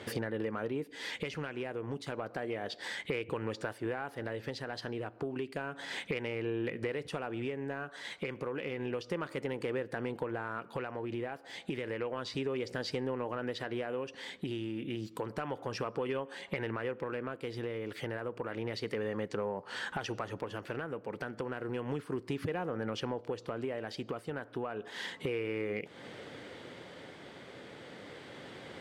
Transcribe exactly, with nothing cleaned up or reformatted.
finales de Madrid. Es un aliado en muchas batallas eh, con nuestra ciudad, en la defensa de la sanidad pública, en el derecho a la vivienda, en, en los temas que tienen que ver también con la, con la movilidad, y desde luego han sido y están siendo unos grandes aliados, y, y contamos con su apoyo en el mayor problema, que es el, el generado por la línea siete B de metro a su paso por San Fernando. Por tanto, una reunión muy fructífera donde nos hemos puesto al día de la situación actual. Eh,